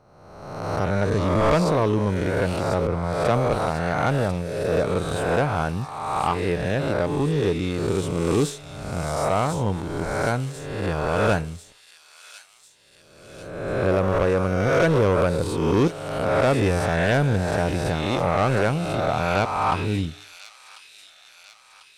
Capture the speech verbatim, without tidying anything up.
Karena kehidupan selalu memberikan kita bermacam pertanyaan yang tidak berkesudahan, akhirnya kita pun jadi terus-menerus merasa membutuhkan jawaban. Dalam upaya menemukan jawaban tersebut, kita biasanya mencari-cari orang yang kita anggap ahli.